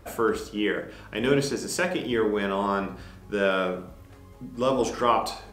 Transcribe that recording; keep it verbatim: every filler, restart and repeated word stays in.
first year. I noticed as the second year went on, the levels dropped